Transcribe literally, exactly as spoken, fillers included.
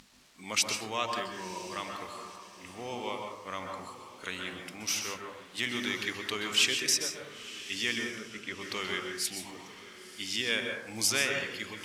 масштабувати його в рамках Львова, в рамках країни. Тому що є люди, які готові вчитися, і є люди, які готові слухати. І є музеї, які готові